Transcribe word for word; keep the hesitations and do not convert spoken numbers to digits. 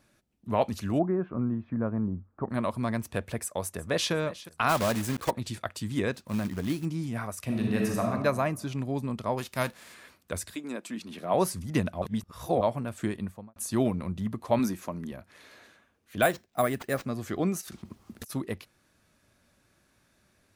überhaupt nicht logisch und die Schülerinnen, die gucken dann auch immer ganz perplex aus der Wäsche, aber die sind kognitiv aktiviert und dann überlegen die, ja, was könnte denn der Zusammenhang da sein zwischen Rosen und Traurigkeit? Das kriegen die natürlich nicht raus, wie denn auch. Die brauchen dafür Informationen und die bekommen sie von mir. Vielleicht aber jetzt erstmal so für uns zu erklären.